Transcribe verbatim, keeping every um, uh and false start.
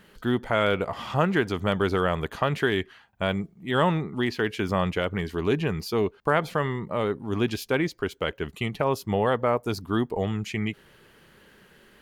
group had hundreds of members around the country, and your own research is on Japanese religion. So perhaps from a religious studies perspective, can you tell us more about this group, Om Shinrikyo?